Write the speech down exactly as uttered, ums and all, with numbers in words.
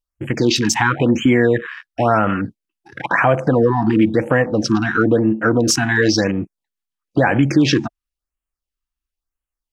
gentrification has happened here, um, how it's been a little maybe different than some other urban urban centers. And yeah, I'd be curious.